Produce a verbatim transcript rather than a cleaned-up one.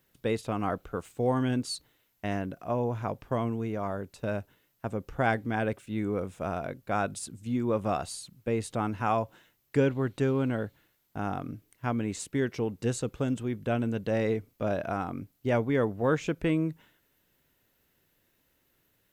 based on our performance, and oh, how prone we are to have a pragmatic view of uh, God's view of us based on how good we're doing or um, how many spiritual disciplines we've done in the day. But um, yeah, we are worshiping